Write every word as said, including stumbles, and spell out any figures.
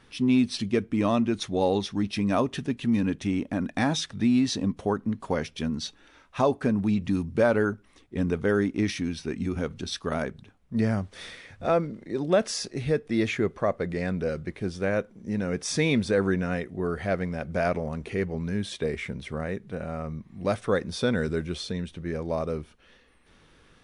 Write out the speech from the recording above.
needs to get beyond its walls, reaching out to the community and ask these important questions. How can we do better in the very issues that you have described? Yeah. Um, let's hit the issue of propaganda, because that, you know, it seems every night we're having that battle on cable news stations, right? Um, left, right, and center. There just seems to be a lot of